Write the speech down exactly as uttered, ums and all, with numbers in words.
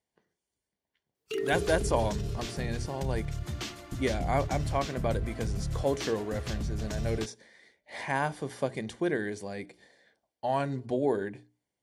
That, that's all I'm saying. It's all like, yeah, I, I'm talking about it because it's cultural references, and I notice half of fucking Twitter is like on board